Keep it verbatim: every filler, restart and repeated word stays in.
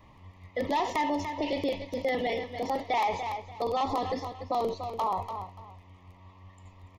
The blood samples taken to determine cause of death were lost or disposed of.